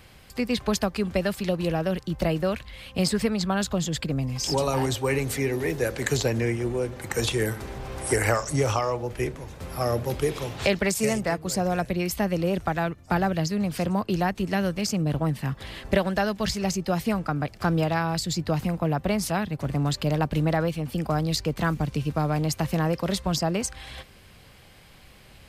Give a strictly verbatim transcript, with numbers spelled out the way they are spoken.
Estoy dispuesto a que un pedófilo, violador y traidor ensucie mis manos con sus crímenes. Well, I was waiting for you to read that because I knew you would, because you're you're you're horrible people. Horrible people. El presidente ha acusado a la periodista de leer para, palabras de un enfermo y la ha tildado de sinvergüenza. Preguntado por si la situación cambiará su situación con la prensa, recordemos que era la primera vez en cinco años que Trump participaba en esta cena de corresponsales,